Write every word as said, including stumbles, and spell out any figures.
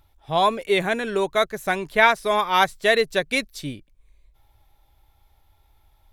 हम एहन लोकक संख्यासँ आश्चर्यचकित छी।